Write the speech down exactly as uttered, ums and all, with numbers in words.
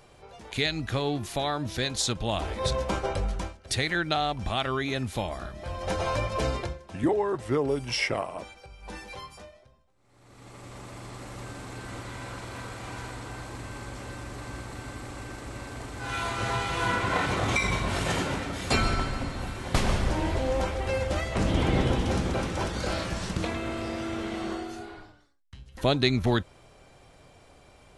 Ken Cove Farm Fence Supplies, Tater Knob Pottery and Farm. Your Village Shop. Funding for